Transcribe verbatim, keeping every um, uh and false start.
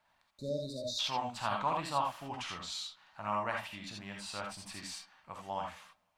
God is our strong tower. God is our fortress and our refuge in the uncertainties of life.